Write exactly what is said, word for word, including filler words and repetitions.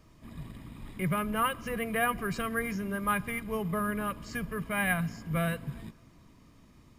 If I'm not sitting down for some reason, then my feet will burn up super fast, but